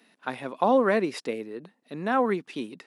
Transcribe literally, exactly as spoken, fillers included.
I have already stated, and now repeat,